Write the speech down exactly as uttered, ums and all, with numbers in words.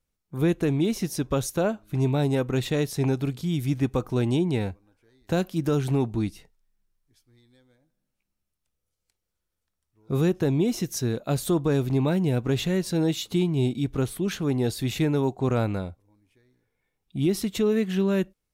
В этом месяце поста внимание обращается и на другие виды поклонения. Так и должно быть. В этом месяце особое внимание обращается на чтение и прослушивание священного Корана. Если человек желает